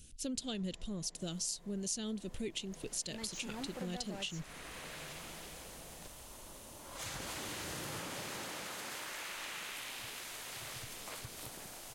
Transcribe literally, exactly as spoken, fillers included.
Some time had passed thus, when the sound of approaching footsteps attracted my attention.